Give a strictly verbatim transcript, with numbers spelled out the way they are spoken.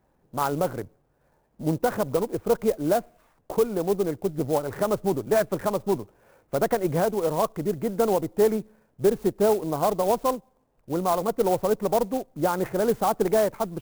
مع المغرب. منتخب جنوب افريقيا لف كل مدن الكوت ديفوار، الخمس مدن، لعب في الخمس مدن، فده كان اجهاد وارهاق كبير جدا. وبالتالي بيرسي تاو النهارده وصل، والمعلومات اللي وصلت لي برضه يعني خلال الساعات اللي جايه هيتحدد